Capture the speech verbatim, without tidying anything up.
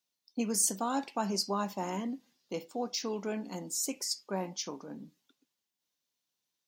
He was survived by his wife Anne, their four children and six grandchildren.